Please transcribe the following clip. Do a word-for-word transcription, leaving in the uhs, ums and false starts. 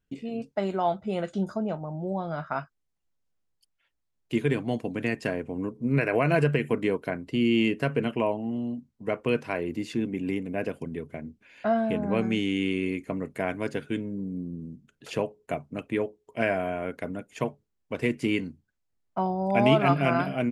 ที่ไปร้องเพลงแล้วกินข้าวเหนียวมะม่วงอะค่ะกีก็เดี๋ยวมองผมไม่แน่ใจผมแต่ว่าน่าจะเป็นคนเดียวกันที่ถ้าเป็นนักร้องแรปเปอร์ไทยที่ชื่อมิลลี่เนี่ยน่าจะคนเดียวกันอ่เห็นว่าามีกำหนดการว่าจะขึ้นชกกับนักยกเอ่อกับนักชกประเทศจีนอ๋ออันนี้เหรอคะอันอันอัน